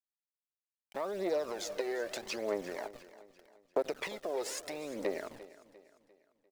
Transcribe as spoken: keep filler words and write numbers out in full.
None of the others dared to join them, but the people esteemed them.